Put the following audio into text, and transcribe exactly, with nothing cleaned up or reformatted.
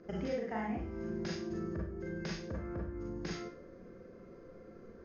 എടുക്കാൻ